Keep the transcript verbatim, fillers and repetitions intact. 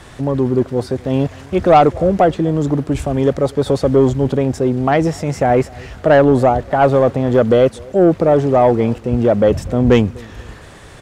Uma dúvida que você tenha e, claro, compartilhe nos grupos de família para as pessoas saberem os nutrientes aí mais essenciais para ela usar caso ela tenha diabetes ou para ajudar alguém que tem diabetes também.